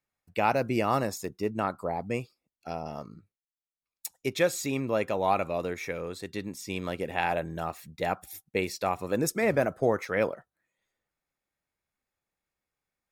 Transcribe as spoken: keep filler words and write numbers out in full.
gotta be honest, it did not grab me. Um, it just seemed like a lot of other shows. It didn't seem like it had enough depth based off of, and this may have been a poor trailer.